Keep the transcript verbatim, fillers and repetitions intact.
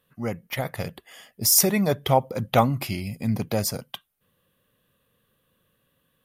red jacket is sitting atop a donkey in the desert.